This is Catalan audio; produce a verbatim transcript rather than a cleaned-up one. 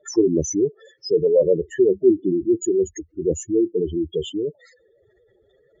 formació sobre la redacció de continguts i l'estructuració i presentació